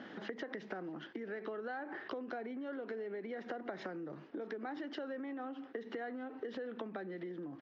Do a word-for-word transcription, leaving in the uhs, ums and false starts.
fecha que estamos y recordar con cariño lo que debería estar pasando. Lo que más echo de menos este año es el compañerismo.